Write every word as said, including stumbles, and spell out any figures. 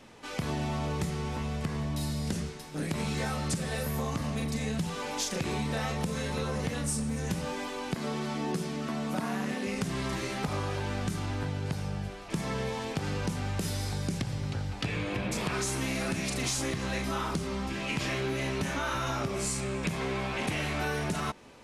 Ring am Telefon mit dir, steht ein Rüttel Herz mir, weil ich dir mag. Du hast mir richtig schwindelig gemacht, ich kenn mich nimmer aus.